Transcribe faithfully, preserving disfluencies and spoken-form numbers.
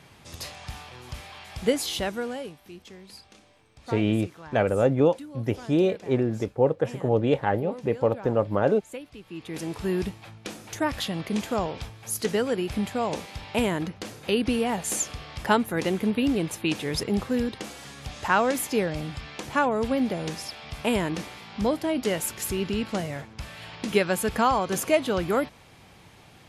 Sí, la verdad yo dejé el deporte hace como diez años, deporte normal. Safety features include traction control, stability control, and A B S. Comfort and convenience features include power steering, power windows, and multi-disc C D player. Give us a call to schedule your